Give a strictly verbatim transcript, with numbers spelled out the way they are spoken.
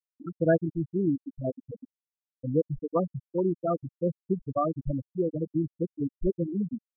Not that I can conceive, replied the king, and yet with the rush of forty thousand fresh troops of ours upon the field, I dream quickly, quick and easy.